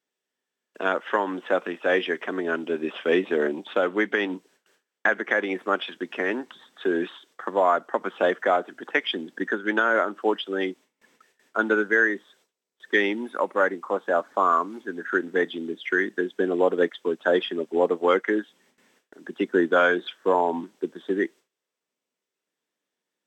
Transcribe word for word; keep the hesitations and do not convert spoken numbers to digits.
uh, from Southeast Asia coming under this visa. And so we've been advocating as much as we can to provide proper safeguards and protections, because we know, unfortunately, under the various schemes operating across our farms in the fruit and veg industry, there's been a lot of exploitation of a lot of workers, and particularly those from the Pacific.